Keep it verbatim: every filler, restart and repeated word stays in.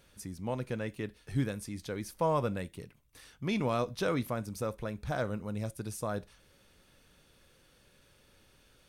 sees Monica naked, who then sees Joey's father naked. Meanwhile, Joey finds himself playing parent when he has to decide